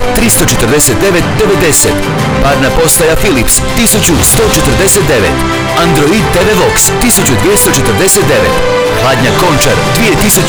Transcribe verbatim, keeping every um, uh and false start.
tristo četrdeset devet devedeset, parna postaja Philips tisuću sto četrdeset devet, Android te ve Vox tisuću dvjesto četrdeset devet, hladnjak Končar dvije tisuće